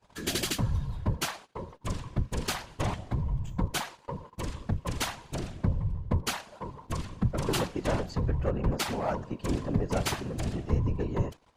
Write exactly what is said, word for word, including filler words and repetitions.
हुकूमत की जानब से पेट्रोलियम मसनूआत की कीमत में इजाफे की मंजूरी दे दी गई है।